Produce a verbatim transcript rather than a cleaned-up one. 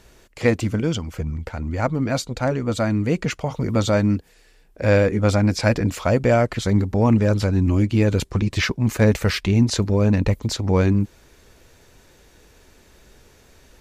kreative Lösungen finden kann. Wir haben im ersten Teil über seinen Weg gesprochen, über seinen äh, über seine Zeit in Freiberg, sein Geborenwerden, seine Neugier, das politische Umfeld verstehen zu wollen, entdecken zu wollen.